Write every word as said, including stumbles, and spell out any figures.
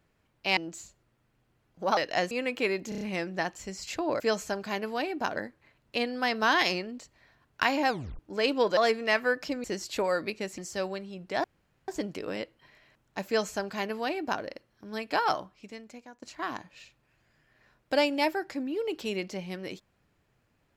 And well, as communicated to him, that's his chore. I feel some kind of way about her. In my mind, I have labeled it. Well, I've never communicated his chore because, and so when he does, doesn't do it, I feel some kind of way about it. I'm like, oh, he didn't take out the trash. But I never communicated to him that he